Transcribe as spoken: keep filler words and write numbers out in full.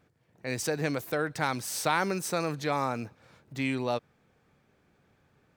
And he said to him a third time, Simon, son of John, do you love me?